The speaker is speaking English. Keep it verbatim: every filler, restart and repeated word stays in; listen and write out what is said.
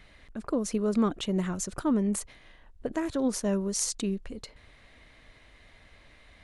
Of course he was much in the House of Commons, but that also was stupid.